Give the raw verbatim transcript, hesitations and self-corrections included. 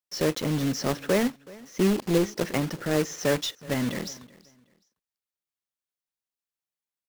Search engine software. See list of enterprise search vendors.